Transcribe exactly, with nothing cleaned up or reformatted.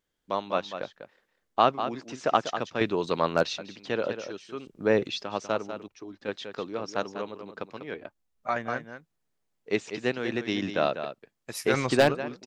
Bambaşka. Bambaşka. Abi, Abi ultisi aç kapaydı o zamanlar. Şimdi, Şimdi bir kere, bir kere açıyorsun, açıyorsun ve işte hasar vurdukça ulti açık kalıyor. Hasar vuramadı mı kapanıyor ya. Aynen. Aynen. Eskiden, Eskiden öyle değildi, değildi abi. abi. Eskiden, Eskiden ulti